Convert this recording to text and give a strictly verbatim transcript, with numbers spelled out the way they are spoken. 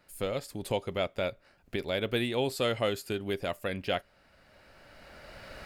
first. We'll talk about that a bit later. But he also hosted with our friend Jack